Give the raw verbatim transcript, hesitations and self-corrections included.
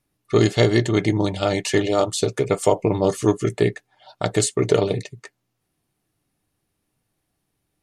Rwyf hefyd wedi mwynhau treulio amser gyda phobl mor frwdfrydig ac ysbrydoledig